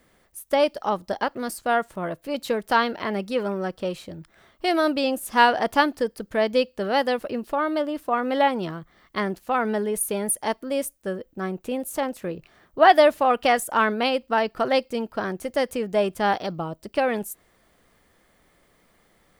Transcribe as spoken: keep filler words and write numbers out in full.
state of the atmosphere for a future time and a given location. Human beings have attempted to predict the weather informally for millennia, and formally since at least the nineteenth century. Weather forecasts are made by collecting quantitative data about the current